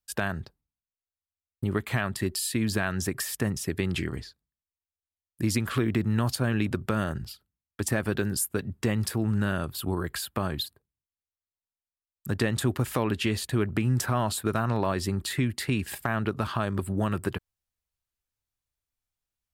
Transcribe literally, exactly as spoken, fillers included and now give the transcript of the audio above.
stand. You recounted Suzanne's extensive injuries. These included not only the burns, but evidence that dental nerves were exposed. The dental pathologist who had been tasked with analysing two teeth found at the home of one of the